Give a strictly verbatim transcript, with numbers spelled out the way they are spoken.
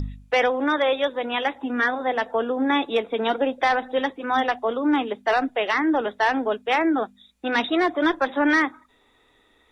pero uno de ellos venía lastimado de la columna y el señor gritaba, estoy lastimado de la columna, y le estaban pegando, lo estaban golpeando. Imagínate una persona